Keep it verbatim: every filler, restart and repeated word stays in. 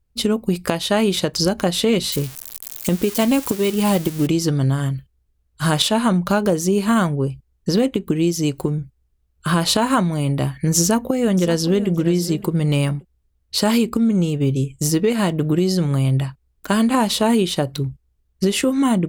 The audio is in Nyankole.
kiro kuhika shaaha ishatu z'akasheshe empeta nekuba eri aha degrees munana, aha shaaha mukaaga z'ihangwe zibe degrees ikumi, aha shaaha mwenda niziza kweyongera zibe degrees ikumi n'emwe, shaaha ikumi n'ibiri zibe ha degrees mwenda kandi aha shaaha ishatu zishuuma